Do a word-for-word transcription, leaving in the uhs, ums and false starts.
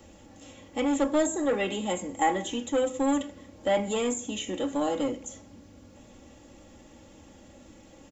And if a person already has an allergy to a food, then yes, he should avoid it.